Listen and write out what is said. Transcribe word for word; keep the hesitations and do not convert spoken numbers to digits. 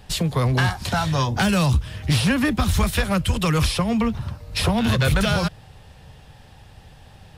Quoi, en gros. Ah, pardon. Alors, je vais parfois faire un tour dans leur chambre. Chambre, ah, bah, putain,